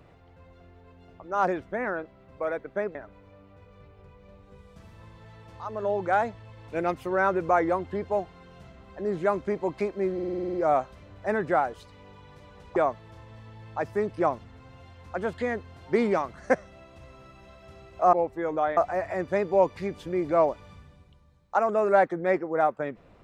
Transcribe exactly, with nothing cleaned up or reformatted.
I'm not his parent, but at the same time, I'm an old guy, and I'm surrounded by young people, and these young people keep me uh, energized. Young. I think young. I just can't be young. uh, field I, uh, and paintball keeps me going. I don't know that I could make it without paintball.